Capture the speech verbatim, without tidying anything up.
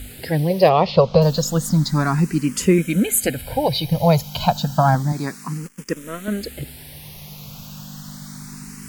And Linda, I felt better just listening to it. I hope you did too. If you missed it, of course, you can always catch it via radio on demand.